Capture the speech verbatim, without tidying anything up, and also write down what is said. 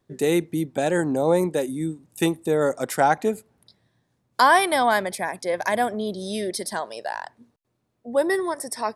day be better knowing that you think they're attractive? I know I'm attractive. I don't need you to tell me that. Women want to talk